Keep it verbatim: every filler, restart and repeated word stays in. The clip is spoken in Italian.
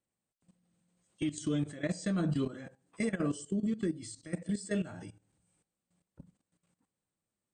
Il suo interesse maggiore era lo studio degli spettri stellari.